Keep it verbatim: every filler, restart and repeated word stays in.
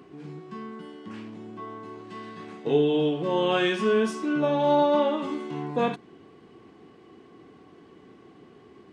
O wisest love that